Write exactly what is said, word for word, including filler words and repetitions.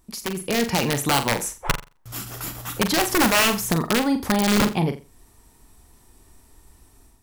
these air tightness levels. It just involves some early planning and it